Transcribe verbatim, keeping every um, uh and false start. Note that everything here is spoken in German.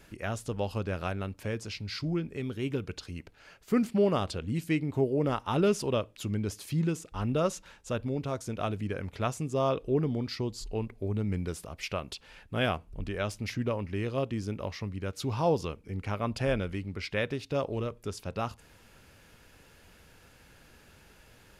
Die erste Woche der rheinland-pfälzischen Schulen im Regelbetrieb. Fünf Monate lief wegen Corona alles oder zumindest vieles anders. Seit Montag sind alle wieder im Klassensaal, ohne Mundschutz und ohne Mindestabstand. Naja, und die ersten Schüler und Lehrer, die sind auch schon wieder zu Hause, in Quarantäne wegen bestätigter oder des Verdachts